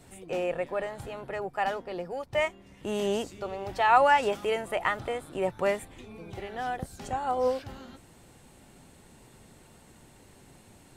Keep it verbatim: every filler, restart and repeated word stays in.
Eh, recuerden siempre buscar algo que les guste y tomen mucha agua y estírense antes y después de entrenar. Chao.